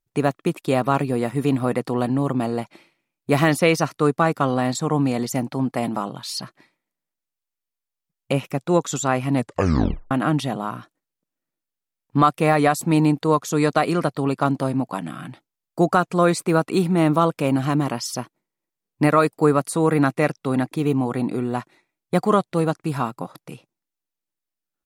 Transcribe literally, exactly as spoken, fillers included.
ettivät pitkiä varjoja hyvin hoidetulle nurmelle, ja hän seisahtui paikalleen surumielisen tunteen vallassa. Ehkä tuoksu sai hänet ajumaan Angelaa. Makea jasmiinin tuoksu, jota iltatuuli kantoi mukanaan. Kukat loistivat ihmeen valkeina hämärässä. Ne roikkuivat suurina terttuina kivimuurin yllä ja kurottuivat pihaa kohti.